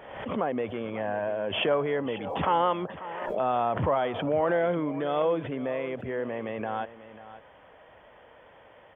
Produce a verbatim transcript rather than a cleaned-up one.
Somebody making a show here, maybe Tom uh, Price Warner, who knows? He may appear, may, may not.